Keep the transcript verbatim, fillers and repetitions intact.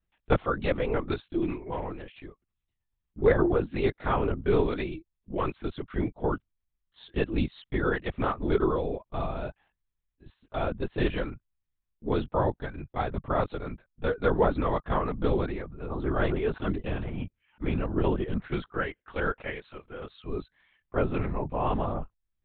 the forgiving of the student loan issue. Where was the accountability once the Supreme Court's at least spirit, if not literal, uh, uh, decision was broken by the president? There, there was no accountability of this. There really isn't any. I mean, a really interest great clear case of this was President Obama